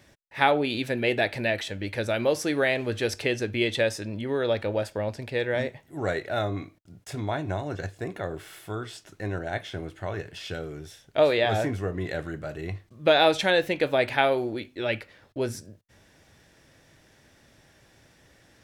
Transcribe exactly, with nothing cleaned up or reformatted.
how we even made that connection, because I mostly ran with just kids at B H S, and you were like a West Burlington kid, right? Right. Um, to my knowledge, I think our first interaction was probably at shows. Oh yeah. It seems where I meet everybody. But I was trying to think of like how we like was.